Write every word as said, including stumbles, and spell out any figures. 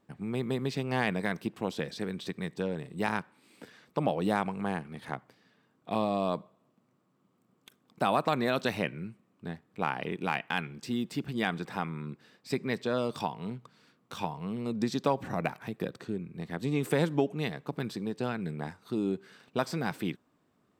ไม่ไม่ไม่ใช่ง่ายนะการคิด process ให้เป็น signature เนี่ยยากต้องบอกว่ายากมากๆนะครับเอ่อแต่ว่าตอนนี้เราจะเห็นนะหลายหลายอันที่ที่พยายามจะทำ signature ของของ digital product ให้เกิดขึ้นนะครับจริงๆ Facebook เนี่ยก็เป็น signature อันหนึ่งนะคือลักษณะฟีด